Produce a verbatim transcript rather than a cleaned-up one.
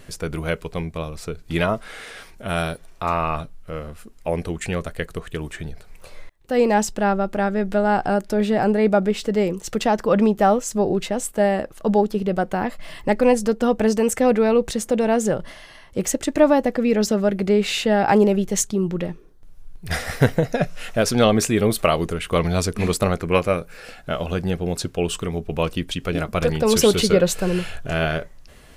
Z té druhé potom byla zase jiná. A on to učinil tak, jak to chtěl učinit. Ta jiná zpráva právě byla to, že Andrej Babiš tedy zpočátku odmítal svou účast v obou těch debatách. Nakonec do toho prezidentského duelu přesto dorazil. Jak se připravuje takový rozhovor, když ani nevíte, s kým bude? Já jsem měl na mysli jinou zprávu trošku, ale možná se k tomu dostaneme. To byla ta ohledně pomoci Polsku nebo Pobaltí v případě napadení. K tomu se určitě se, dostaneme. Eh,